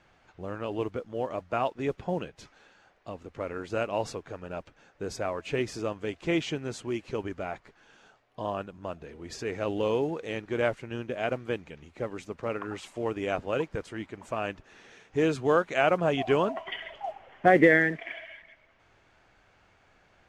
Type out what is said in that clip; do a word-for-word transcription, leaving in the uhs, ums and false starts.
learn a little bit more about the opponent of the Predators. That also coming up this hour. Chase is on vacation this week. He'll be back on Monday. We say hello and good afternoon to Adam Vingan. He covers the Predators for The Athletic. That's where you can find his work. Adam, how you doing? Hi, Darren.